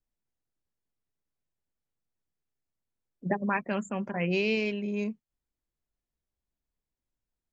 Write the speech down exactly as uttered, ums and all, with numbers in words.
Dar uma atenção para ele.